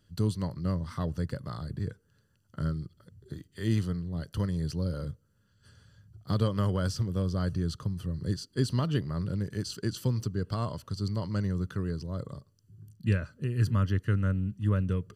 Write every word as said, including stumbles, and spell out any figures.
does not know how they get that idea. And even like twenty years later, I don't know where some of those ideas come from. It's it's magic, man, and it's it's fun to be a part of because there's not many other careers like that. Yeah, it is magic, and then you end up